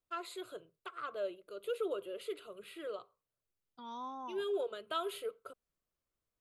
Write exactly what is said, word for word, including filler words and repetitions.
它是很大的一个，就是我觉得是城市了，因哦，为我们当时可